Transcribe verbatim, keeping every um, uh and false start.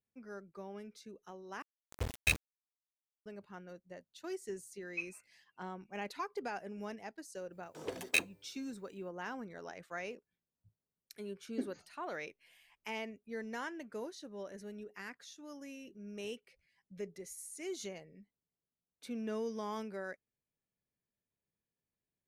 longer going to allow building upon the, that Choices series. Um, and I talked about in one episode about you choose what you allow in your life, right? And you choose what to tolerate. And your non-negotiable is when you actually make the decision to no longer